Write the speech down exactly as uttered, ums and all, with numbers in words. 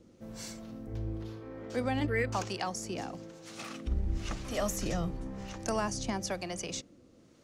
We run a group called the L C O. The L C O? The Last Chance Organization.